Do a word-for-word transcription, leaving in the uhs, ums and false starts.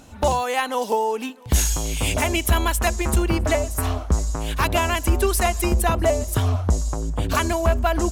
Boy, I no holy. Anytime I step into the place, I guarantee to set it ablaze. I no ever look